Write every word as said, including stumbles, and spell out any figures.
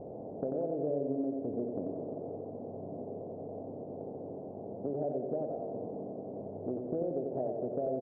So what is our unique position? We have each other. We share this hope with those